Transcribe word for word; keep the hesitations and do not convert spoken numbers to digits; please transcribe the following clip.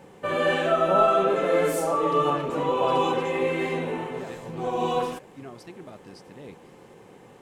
You know, I was thinking about this today.